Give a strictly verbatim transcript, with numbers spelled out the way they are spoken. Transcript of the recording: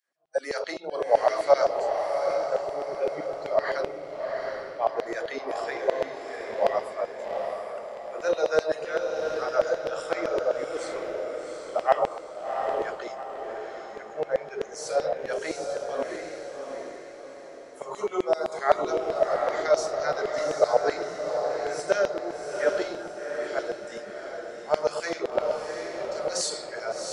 اليقين والمعافاة تكون لم يؤت أحد بعد اليقين خير من المعافاة، فدل ذلك على أن خير ما يؤثر العمل اليقين، يكون عند الإنسان يقين في قلبه. فكل ما نتعلم عن محاسن هذا الدين العظيم نزداد يقين بهذا الدين، هذا خير التمسك بهذا